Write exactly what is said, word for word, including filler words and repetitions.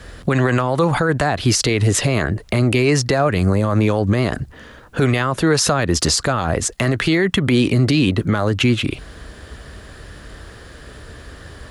When Ronaldo heard that, he stayed his hand and gazed doubtingly on the old man, who now threw aside his disguise and appeared to be indeed Malagigi.